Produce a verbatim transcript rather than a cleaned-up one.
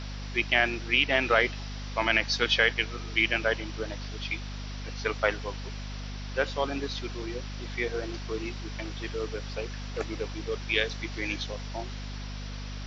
we can read and write from an Excel sheet. It will read and write into an Excel sheet, Excel file workbook. That's all in this tutorial. If you have any queries, you can visit our website w w w dot b i s p trainings dot com.